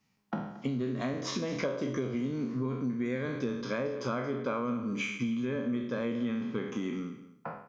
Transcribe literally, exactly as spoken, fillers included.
In den einzelnen Kategorien wurden während der drei Tage dauernden Spiele Medaillen vergeben.